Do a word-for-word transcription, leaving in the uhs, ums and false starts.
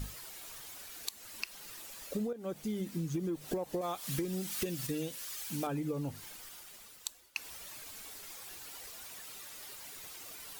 Kumwe noti nzeme klokla benu tende Mali lono.